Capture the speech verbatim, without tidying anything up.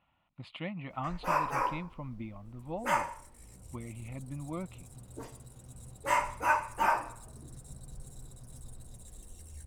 The stranger answered that he came from beyond the wall, where he had been working.